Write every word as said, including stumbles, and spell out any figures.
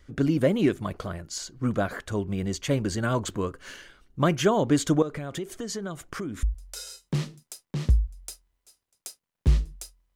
believe any of my clients, Rubach told me in his chambers in Augsburg. My job is to work out if there's enough proof